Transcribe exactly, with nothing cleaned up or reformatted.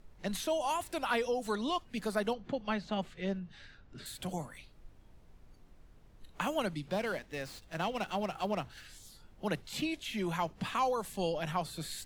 And so often I overlook because I don't put myself in the story. I want to be better at this, and I want to I want to I want to I want to teach you how powerful and how sustainable